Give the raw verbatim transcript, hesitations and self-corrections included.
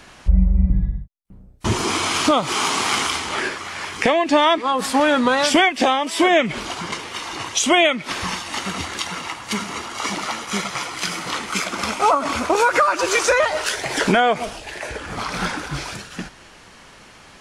Huh. Come on, Tom. Oh, swim, man. Swim, Tom. Swim. Swim. Oh, oh my God, did you see it? No.